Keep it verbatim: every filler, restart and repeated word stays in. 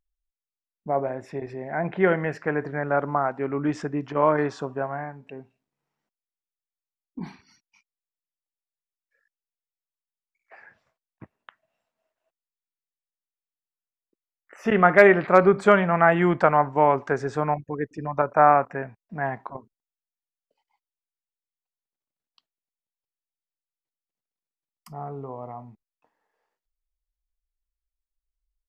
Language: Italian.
Vabbè, sì, sì, anch'io ho i miei scheletri nell'armadio, l'Ulisse di Joyce, ovviamente. Sì, magari le traduzioni non aiutano a volte se sono un pochettino datate. Ecco. Allora,